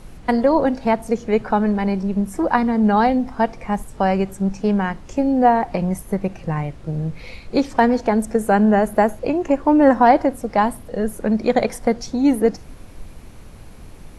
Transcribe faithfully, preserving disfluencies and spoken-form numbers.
Hallo und herzlich willkommen, meine Lieben, zu einer neuen Podcast-Folge zum Thema Kinderängste begleiten. Ich freue mich ganz besonders, dass Inke Hummel heute zu Gast ist und ihre Expertise